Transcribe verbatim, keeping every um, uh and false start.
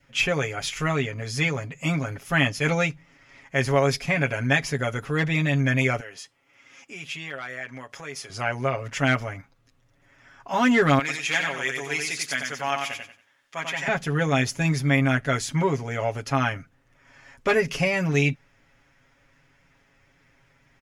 Chile, Australia, New Zealand, England, France, Italy, as well as Canada, Mexico, the Caribbean, and many others. Each year I add more places. I love traveling. On your own is generally the least expensive option, but you have to realize things may not go smoothly all the time. But it can lead